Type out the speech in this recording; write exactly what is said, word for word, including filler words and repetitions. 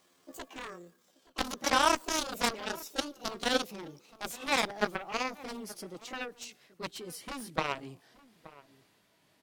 to come. And he put all things under his feet and gave him as head over all things to the church, which is his body,